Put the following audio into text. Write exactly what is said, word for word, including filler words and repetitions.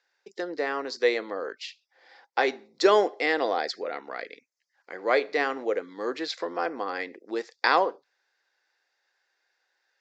Write them down as they emerge. I don't analyze what I'm writing. I write down what emerges from my mind without